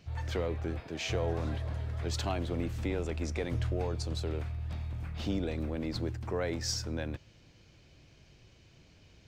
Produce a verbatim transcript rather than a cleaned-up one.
throughout the, the show, and there's times when he feels like he's getting towards some sort of healing when he's with Grace, and then